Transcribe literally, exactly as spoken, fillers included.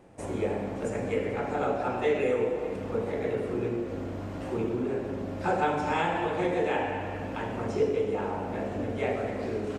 เสียจะสังเกตนะครับถ้าเราทำได้เร็วคนไข้ก็จะฟื้นคุยรู้เรื่องถ้าทำช้าคนไข้ก็จะอันคอนเชียสไปยาวแต่ที่มันแยกกันคือ